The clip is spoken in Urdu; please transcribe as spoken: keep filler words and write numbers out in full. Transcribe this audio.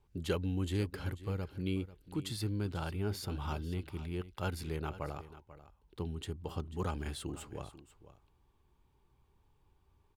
جب مجھے گھر پر اپنی کچھ ذمہ داریاں سنبھالنے کے لیے قرض لینا پڑا تو مجھے بہت برا محسوس ہوا۔